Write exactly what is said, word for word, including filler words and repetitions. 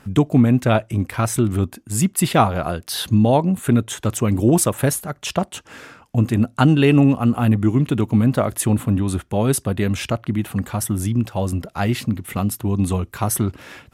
Documenta in Kassel wird siebzig Jahre alt. Morgen findet dazu ein großer Festakt statt. Und in Anlehnung an eine berühmte Documenta-Aktion von Joseph Beuys, bei der im Stadtgebiet von Kassel siebentausend Eichen gepflanzt wurden, soll Kassel